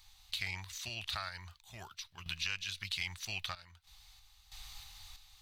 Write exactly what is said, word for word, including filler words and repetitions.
came full-time courts, where the judges became full-time